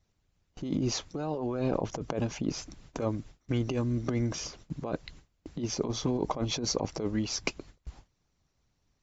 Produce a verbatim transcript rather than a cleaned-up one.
He is well aware of the benefits the medium brings but is also conscious of the risks.